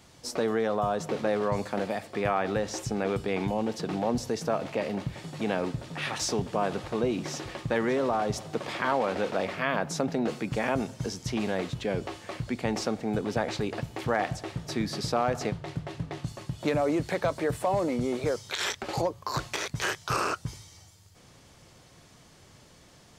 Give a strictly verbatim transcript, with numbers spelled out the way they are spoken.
They realised that they were on kind of F B I lists and they were being monitored, and once they started getting, you know, hassled by the police, they realised the power that they had. Something that began as a teenage joke became something that was actually a threat to society. You know, you'd pick up your phone and you'd hear